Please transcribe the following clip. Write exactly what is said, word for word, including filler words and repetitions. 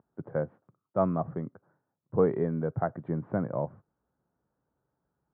the test, done nothing, put it in the packaging, sent it off.